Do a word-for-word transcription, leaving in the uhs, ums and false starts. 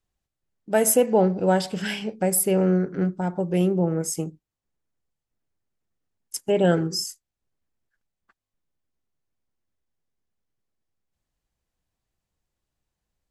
Vai ser bom. Eu acho que vai, vai ser um, um papo bem bom, assim. Esperamos.